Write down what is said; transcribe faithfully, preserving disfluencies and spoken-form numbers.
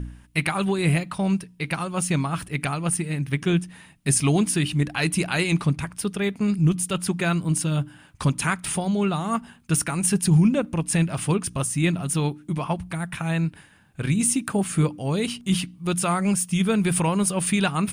Egal, wo ihr herkommt, egal, was ihr macht, egal, was ihr entwickelt, es lohnt sich, mit I T I in Kontakt zu treten. Nutzt dazu gern unser Kontaktformular. Das Ganze zu hundert Prozent erfolgsbasierend, also überhaupt gar kein Risiko für euch. Ich würde sagen, Steven, wir freuen uns auf viele Anfragen.